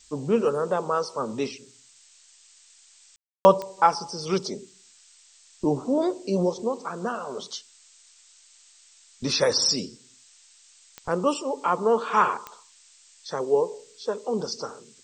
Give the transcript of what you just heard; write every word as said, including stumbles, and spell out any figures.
to build on another man's foundation. But as it is written, to whom it was not announced, they shall see. And those who have not heard shall what? Shall understand.